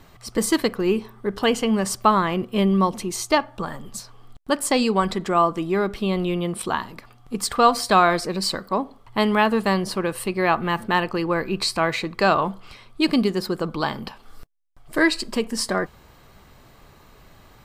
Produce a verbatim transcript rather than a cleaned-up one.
specifically replacing the spine in multi-step blends. Let's say you want to draw the European Union flag. It's twelve stars in a circle, and rather than sort of figure out mathematically where each star should go, you can do this with a blend. First, take the star